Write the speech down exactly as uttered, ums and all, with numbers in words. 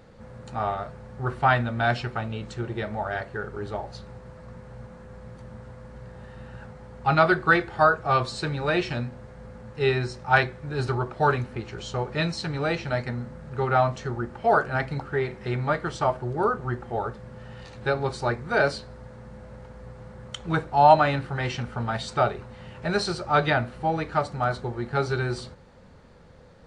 uh, refine the mesh if I need to to get more accurate results. Another great part of simulation is I is the reporting feature. So in simulation I can go down to report and I can create a Microsoft Word report that looks like this with all my information from my study. And this is again fully customizable because it is